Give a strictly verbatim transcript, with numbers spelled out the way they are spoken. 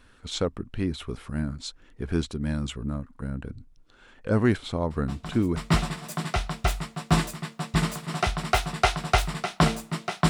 a separate peace with France if his demands were not granted. Every sovereign, too,